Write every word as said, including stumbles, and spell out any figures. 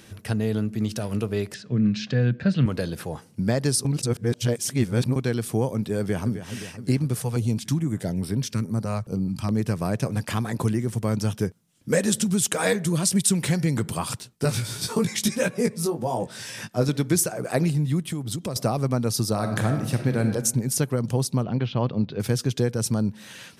Kanälen bin ich da unterwegs und stelle Puzzlemodelle vor. Madis Modelle vor und äh, wir haben, wir haben, wir haben eben bevor wir hier ins Studio gegangen sind, standen wir da äh, ein paar Meter weiter und dann kam ein Kollege vorbei und sagte, Madis, du bist geil, du hast mich zum Camping gebracht. Das, und ich stehe daneben so, wow. Also du bist eigentlich ein YouTube-Superstar, wenn man das so sagen kann. Ich habe mir deinen letzten Instagram-Post mal angeschaut und festgestellt, dass man